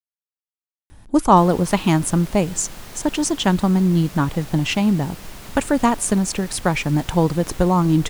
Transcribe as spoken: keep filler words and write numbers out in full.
Withal it was a handsome face, such as a gentleman need not have been ashamed of, but for that sinister expression that told of its belonging